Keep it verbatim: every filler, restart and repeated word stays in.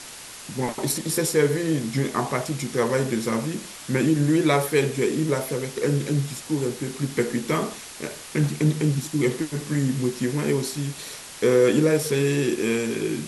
Bon, il, s- il s'est servi d'une- en partie du travail de Xavi, mais il, lui, l'a fait, du- il l'a fait avec un, un discours un peu plus percutant, un, un- un discours un peu plus motivant et aussi, euh, il a essayé. euh,